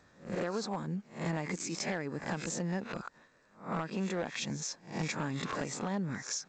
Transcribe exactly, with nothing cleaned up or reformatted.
There was one, and I could see Terry with compass and notebook, marking directions and trying to place landmarks.